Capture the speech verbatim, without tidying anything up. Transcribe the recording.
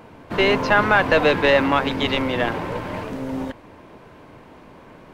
چند مرتبه به ماهیگیری میرم.